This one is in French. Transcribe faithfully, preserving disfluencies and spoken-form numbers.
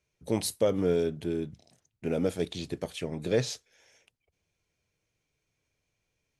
compte spam euh, de, de la meuf avec qui j'étais parti en Grèce.